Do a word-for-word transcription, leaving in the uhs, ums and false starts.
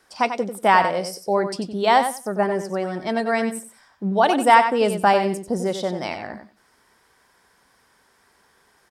protected status, or T P S, for Venezuelan immigrants. What exactly is Biden's position there?